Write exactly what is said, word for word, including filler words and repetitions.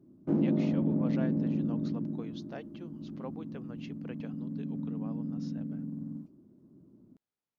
Якщо ви вважаєте жінок слабкою статтю, спробуйте вночі перетягнути укривало на себе.